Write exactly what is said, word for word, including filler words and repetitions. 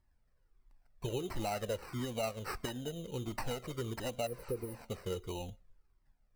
Grundlage dafür waren Spenden und die tätige Mitarbeit der Dorfbevölkerung.